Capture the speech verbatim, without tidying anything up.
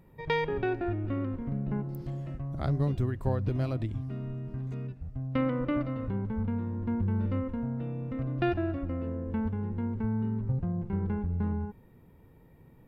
I'm going to record the melody.